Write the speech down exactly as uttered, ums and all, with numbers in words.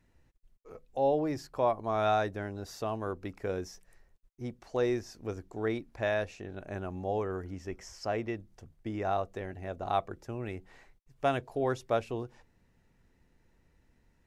always caught my eye during the summer because he plays with great passion and a motor. He's excited to be out there and have the opportunity. He's been a core specialist.